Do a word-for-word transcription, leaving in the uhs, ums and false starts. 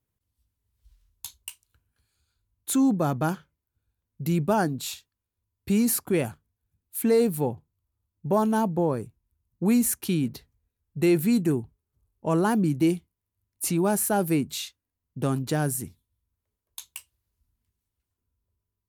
two Baba, D'banj, P-Square, Flavour, Burna Boy, Wizkid, Davido, Olamide, Tiwa Savage, Don Jazzy.